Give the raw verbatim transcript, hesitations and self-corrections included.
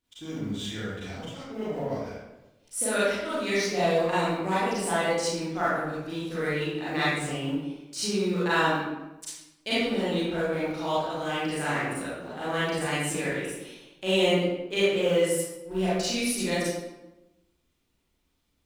students here in town. Let's talk a little more about that. So a couple of years ago, um, Ryman decided to partner with B three, a magazine, to um, implement a new program called Align Designs, Align Design Series. And it is, we have two students